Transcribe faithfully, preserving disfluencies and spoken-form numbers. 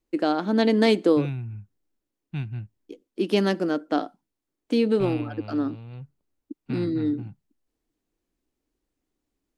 てか離れないとうん。うん。いいけなくなったっていう部う分もあるかな。ん。うん。うん。ううん。ん。